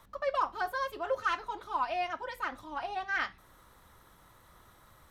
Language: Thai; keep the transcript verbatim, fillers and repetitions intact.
ก็ไปบอกเพอร์เซอร์สิว่าลูกค้าเป็นคนขอเองอะผู้โดยสารขอเองอะ